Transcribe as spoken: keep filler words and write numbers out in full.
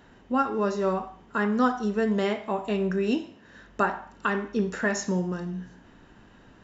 what was your I'm not even mad or angry but I'm impressed moment